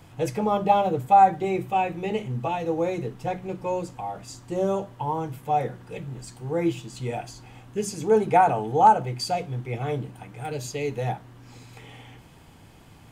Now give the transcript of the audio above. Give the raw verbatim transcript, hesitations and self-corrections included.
Let's come on down to the five day, five minute. And by the way, the technicals are still on fire. Goodness gracious, yes. This has really got a lot of excitement behind it. I gotta say that.